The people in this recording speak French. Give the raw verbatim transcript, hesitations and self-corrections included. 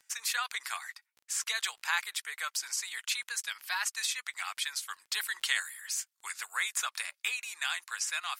and shopping cart. Schedule package pickups and see your cheapest and fastest shipping options from different carriers. With rates up to eighty-nine percent off